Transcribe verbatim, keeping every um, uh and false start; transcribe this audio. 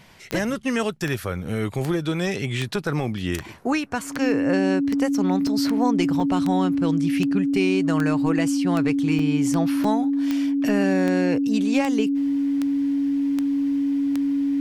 Et un autre numéro de téléphone euh, qu'on voulait donner et que j'ai totalement oublié. Oui, parce que euh, peut-être on entend souvent des grands-parents un peu en difficulté dans leur relation avec les enfants. Euh, il y a les